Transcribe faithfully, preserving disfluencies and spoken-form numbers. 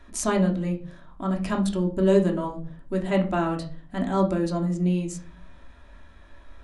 silently, on a campstool below the knoll, with head bowed and elbows on his knees.